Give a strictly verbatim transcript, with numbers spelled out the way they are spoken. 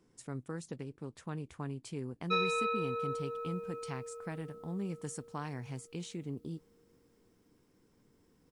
from first of April twenty twenty-two, and the recipient can take input tax credit only if the supplier has issued an E